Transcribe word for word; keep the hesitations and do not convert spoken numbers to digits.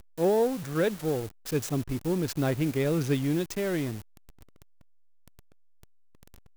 "Oh, dreadful," said some people. "Miss Nightingale is a Unitarian."